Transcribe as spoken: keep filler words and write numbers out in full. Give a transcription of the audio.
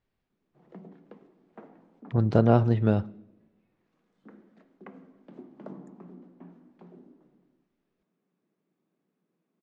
Und danach nicht mehr?